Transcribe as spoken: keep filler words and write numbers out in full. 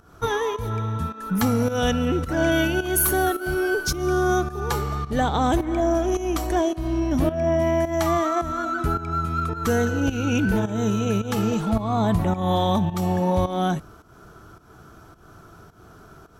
Vườn cây sân trước lạ lơi cành hoe, cây này hoa đỏ mùa